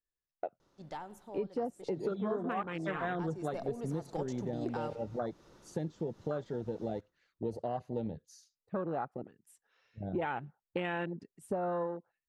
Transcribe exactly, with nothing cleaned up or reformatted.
dance hall. It just it, so you're walking around with like this mystery down there of like sensual pleasure that like was off limits. Totally off limits. Yeah. yeah. And so